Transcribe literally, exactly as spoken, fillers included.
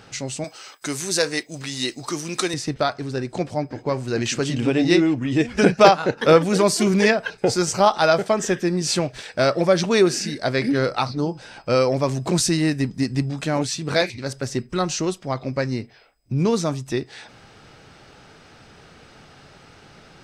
chanson que vous avez oubliée ou que vous ne connaissez pas et vous allez comprendre pourquoi vous avez choisi de l'oublier, de ne pas euh, vous en souvenir. Ce sera à la fin de cette émission. Euh, on va jouer aussi avec euh, Arnaud. Euh, on va vous conseiller des, des, des bouquins aussi. Bref, il va se passer plein de choses pour accompagner nos invités.